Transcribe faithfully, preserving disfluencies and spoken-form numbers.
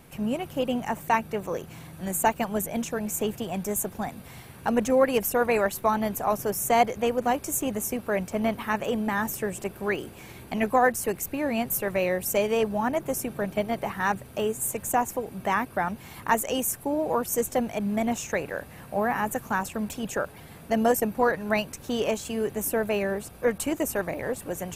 communicating effectively, and the second was ensuring safety and discipline. A majority of survey respondents also said they would like to see the superintendent have a master's degree. In regards to experience, surveyors say they wanted the superintendent to have a successful background as a school or system administrator or as a classroom teacher. The most important ranked key issue the surveyors or to the surveyors was ensuring